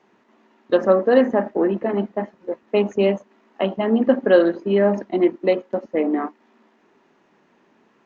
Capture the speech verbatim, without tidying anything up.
Los autores adjudican estas subespecies a aislamientos producidos en el Pleistoceno.